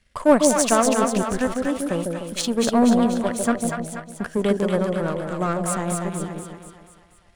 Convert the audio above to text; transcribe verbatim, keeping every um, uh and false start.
Course, Astrology would be perfectly safe if she was only in Fort Sumter, concluded the little girl with a long sigh of relief.